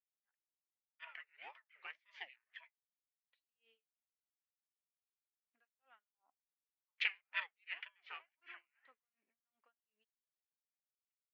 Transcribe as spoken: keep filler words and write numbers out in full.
due, quattro, chi... da sola no. Cioè, no, non so, brutto non condividere.